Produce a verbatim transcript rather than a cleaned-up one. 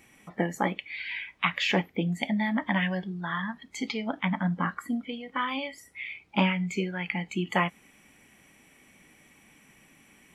those like extra things in them, and I would love to do an unboxing for you guys and do like a deep dive